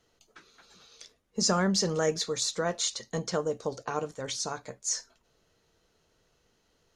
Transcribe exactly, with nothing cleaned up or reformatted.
His arms and legs were stretched until they pulled out of their sockets.